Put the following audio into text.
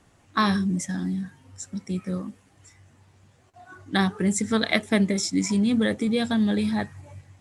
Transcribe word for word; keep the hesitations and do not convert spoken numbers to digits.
Ah, misalnya seperti itu. Nah, principal advantage di sini berarti dia akan melihat